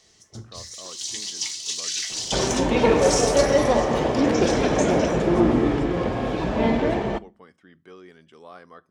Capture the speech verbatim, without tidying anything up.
across all exchanges, the largest. four point three billion in July, marking